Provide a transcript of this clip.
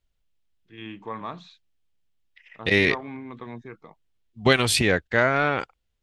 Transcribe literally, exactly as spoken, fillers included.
¿Y cuál más? ¿Has ido a Eh, algún otro concierto? bueno, sí, acá.